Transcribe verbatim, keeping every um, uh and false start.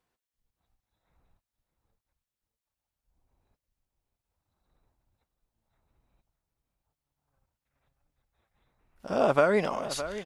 Ah, very nice. Ah, very